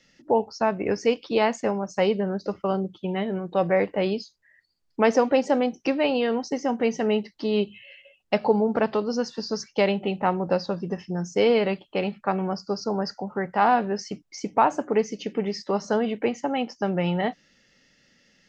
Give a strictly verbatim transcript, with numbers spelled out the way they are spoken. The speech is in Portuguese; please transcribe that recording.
um pouco, sabe? Eu sei que essa é uma saída, não estou falando que, né, eu não estou aberta a isso, mas é um pensamento que vem. Eu não sei se é um pensamento que é comum para todas as pessoas que querem tentar mudar sua vida financeira, que querem ficar numa situação mais confortável, se, se passa por esse tipo de situação e de pensamento também, né?